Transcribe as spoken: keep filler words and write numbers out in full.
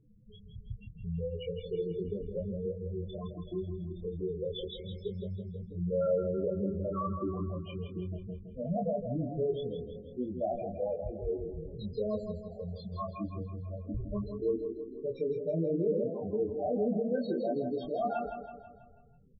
How about you personally? Being back in Baltimore in Boston, Washington, that's what the family live in. I don't know this is, I mean, this one.